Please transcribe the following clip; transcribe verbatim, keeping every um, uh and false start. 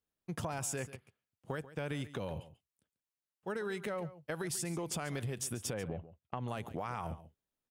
Classic Puerto Rico. Puerto Rico, every single time it hits the table, I'm like, wow,